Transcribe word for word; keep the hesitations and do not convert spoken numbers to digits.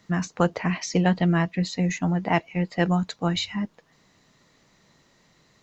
است با تحصیلات مدرسه شما در ارتباط باشد.